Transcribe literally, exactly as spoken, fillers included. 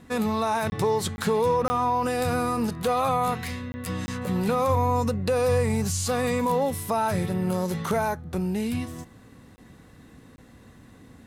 light pulls a coat on in the dark. Another day, the same old fight, another crack beneath